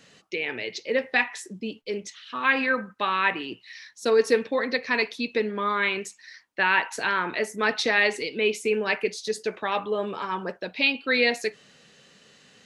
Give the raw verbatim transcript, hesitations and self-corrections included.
damage. It affects the entire body. So it's important to kind of keep in mind that um, as much as it may seem like it's just a problem um, with the pancreas,